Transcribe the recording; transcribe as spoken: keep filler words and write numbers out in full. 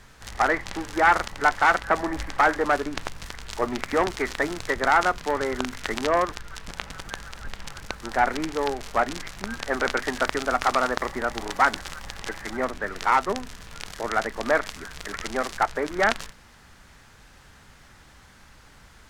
para estudiar la Carta Municipal de Madrid, comisión que está integrada por el señor Garrido Juaristi, en representación de la Cámara de Propiedad Urbana, el señor Delgado, por la de Comercio, el señor Capella,